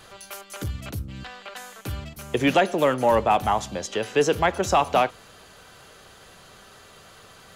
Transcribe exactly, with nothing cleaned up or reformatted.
If you'd like to learn more about Mouse Mischief, visit Microsoft dot com.